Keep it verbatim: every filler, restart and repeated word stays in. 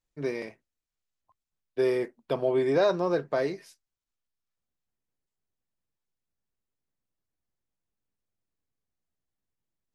de, de la movilidad, ¿no? Del país.